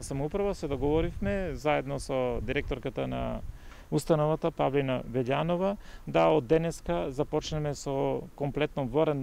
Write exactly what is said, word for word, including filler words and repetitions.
Самоуправа се договоривме заедно со директорката на установата Павлина Велјанова да од денеска започнеме со комплетно во